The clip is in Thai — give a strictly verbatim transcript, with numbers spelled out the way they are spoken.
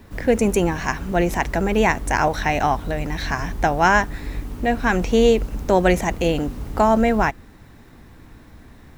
คือจริงๆอะค่ะบริษัทก็ไม่ได้อยากจะเอาใครออกเลยนะคะแต่ว่าด้วยความที่ตัวบริษัทเองก็ไม่ไหว